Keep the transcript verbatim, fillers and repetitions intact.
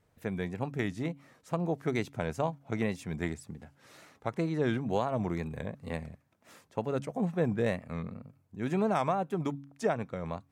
에프엠 대행진 홈페이지 선곡표 게시판에서 확인해 주시면 되겠습니다. 박대기 기자 요즘 뭐 하나 모르겠네. 예. 저보다 조금 후배인데, 음, 요즘은 아마 좀 높지 않을까요, 막.